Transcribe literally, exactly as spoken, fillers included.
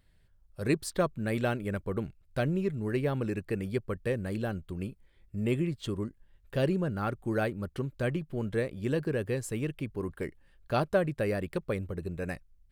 Ripstop nylon எனப்படும் தண்ணீர் நுழையாமலிருக்க நெய்யப்பட்ட நைலான் துணி, நெகிழிச் சுருள், கரிம நார்க்குழாய் மற்றும் தடி போன்ற இலகுரக செயற்கைப் பொருட்கள் காத்தாடி தயாரிக்கப் பயன்படுகின்றன.